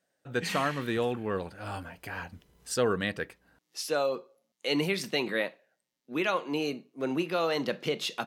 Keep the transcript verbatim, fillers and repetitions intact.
The charm of the old world. Oh, my God. So romantic. So, and here's the thing, Grant. We don't need, when we go in to pitch a